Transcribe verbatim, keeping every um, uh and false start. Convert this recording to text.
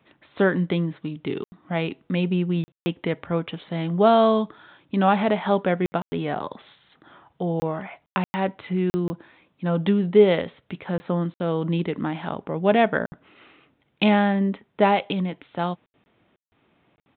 certain things we do, right? Maybe we take the approach of saying, well, you know, I had to help everybody else, or I had to, you know, do this because so-and-so needed my help or whatever. And that in itself